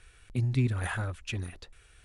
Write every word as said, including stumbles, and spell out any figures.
Indeed I have, Jeanette.